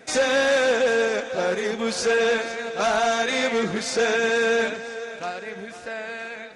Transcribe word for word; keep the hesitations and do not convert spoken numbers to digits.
قریب حسین قریب حسین قریب حسین